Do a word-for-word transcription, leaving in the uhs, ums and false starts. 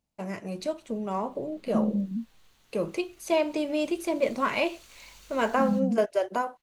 Chẳng hạn ngày trước chúng nó cũng Ừ. kiểu kiểu thích xem tivi, thích xem điện thoại ấy. Nhưng mà Ừ. tao dần dần tao